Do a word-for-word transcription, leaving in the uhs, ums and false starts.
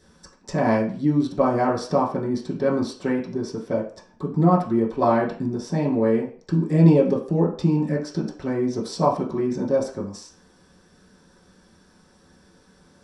tag used by Aristophanes to demonstrate this effect could not be applied in the same way to any of the fourteen extant plays of Sophocles and Aeschylus.